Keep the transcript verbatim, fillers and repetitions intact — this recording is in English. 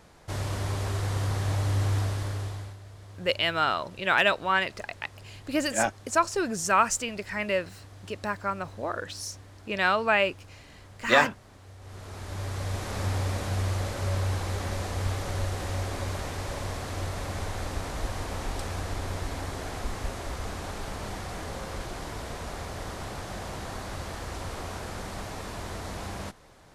the M O. You know, I don't want it to, I, because it's yeah. it's also exhausting to kind of get back on the horse. You know, like, God. Yeah.